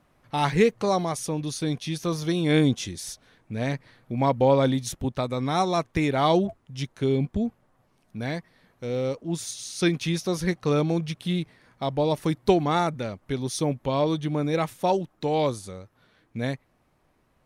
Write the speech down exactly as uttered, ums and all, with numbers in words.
A reclamação dos santistas vem antes, né? Uma bola ali disputada na lateral de campo, né? Uh, os santistas reclamam de que a bola foi tomada pelo São Paulo de maneira faltosa, né?